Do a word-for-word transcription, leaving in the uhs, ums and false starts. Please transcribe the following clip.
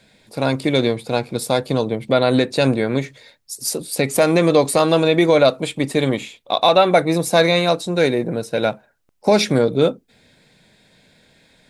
Tranquilo diyormuş. Tranquilo sakin ol diyormuş. Ben halledeceğim diyormuş. S- seksende mi doksanda mı ne bir gol atmış bitirmiş. A- Adam bak bizim Sergen Yalçın da öyleydi mesela. Koşmuyordu.